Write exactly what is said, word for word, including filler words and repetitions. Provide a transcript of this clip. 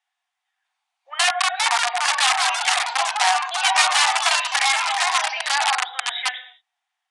Una altra cosa que fa que la filla i la carta diferència que s'aplica a les donacions